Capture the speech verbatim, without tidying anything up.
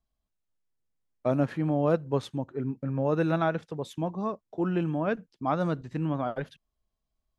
انا في مواد بصمج الم- المواد اللي انا عرفت بصمجها، كل المواد ما عدا مادتين ما عرفتش.